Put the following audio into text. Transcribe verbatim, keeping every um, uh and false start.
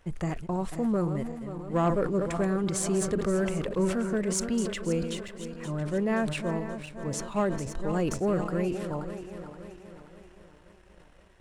At that awful moment, Robert looked round to see if the bird had overheard a speech which, however natural, was hardly polite or grateful.